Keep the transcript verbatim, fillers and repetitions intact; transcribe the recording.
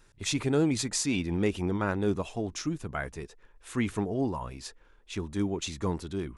If she can only succeed in making the man know the whole truth about it, free from all lies, she'll do what she's gone to do.